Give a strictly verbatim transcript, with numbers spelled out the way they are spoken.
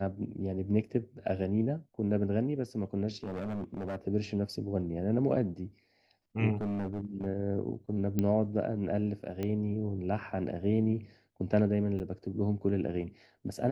يعني بنكتب أغانينا، كنا بنغني بس ما كناش، يعني أنا ما بعتبرش نفسي مغني، يعني أنا مؤدي. امم وكنا بن... وكنا بنقعد بقى نألف أغاني ونلحن أغاني، كنت أنا دايما اللي بكتب لهم كل الأغاني. بس أنا